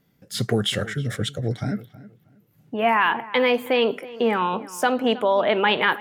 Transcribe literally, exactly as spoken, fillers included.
support structure the first couple of times. Yeah. And I think, you know, some people, it might not